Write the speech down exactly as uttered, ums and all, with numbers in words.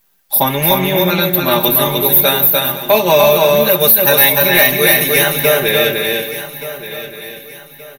خانوما می اومدن تو مغازه میگفتن آقا این لباس پلنگی رنگای دیگه هم داره؟